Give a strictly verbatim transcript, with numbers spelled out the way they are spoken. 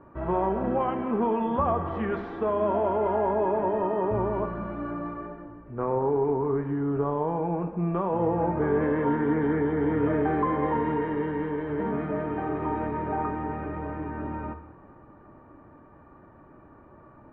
The one who loves you so. No, you don't know me.